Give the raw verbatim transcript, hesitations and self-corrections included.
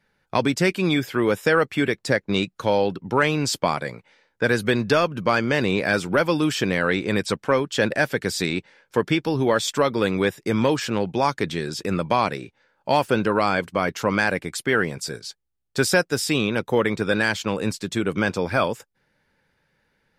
I'll be taking you through a therapeutic technique called brain spotting that has been dubbed by many as revolutionary in its approach and efficacy for people who are struggling with emotional blockages in the body, often derived by traumatic experiences. To set the scene, according to the National Institute of Mental Health,